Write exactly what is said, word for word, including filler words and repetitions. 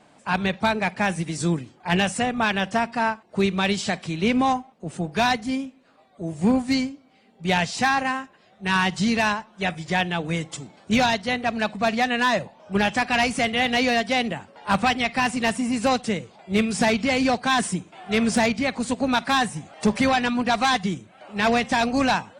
amepanga kazi vizuri. Anasema anataka kuimarisha kilimo, ufugaji, uvuvi, biashara na ajira ya vijana wetu. Hiyo agenda mnakubaliana nayo? Mnataka rais aendelee na hiyo agenda? Afanye kazi na sisi zote. Nimsaidie hiyo kazi. Nimsaidie kusukuma kazi. Tukiwa na Mudavadi na Wetangula